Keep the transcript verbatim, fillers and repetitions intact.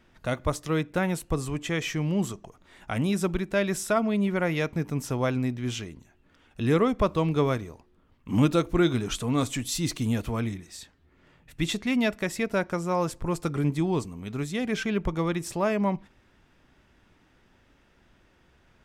как построить танец под звучащую музыку, они изобретали самые невероятные танцевальные движения. Лерой потом говорил: «Мы так прыгали, что у нас чуть сиськи не отвалились». Впечатление от кассеты оказалось просто грандиозным, и друзья решили поговорить с Лаймом